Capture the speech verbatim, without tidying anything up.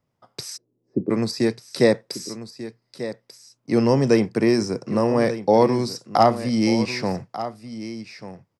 se pronuncia Caps, se pronuncia Caps. E o nome da empresa não é Horus Aviation. Aviation.